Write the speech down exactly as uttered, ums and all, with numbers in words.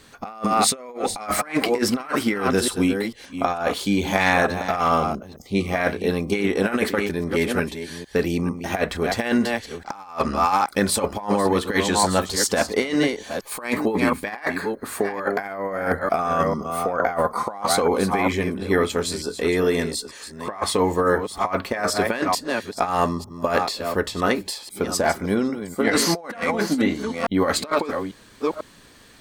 Um, so uh, Frank is not here this week. Uh, he had um, he had an engage an unexpected engagement that he had to attend, um, and so Palmer was gracious enough to step in. Frank will be back for our um, for our crossover Invasion Heroes versus Aliens crossover podcast event. Um, but for tonight, for this afternoon, for this morning, you are stuck with.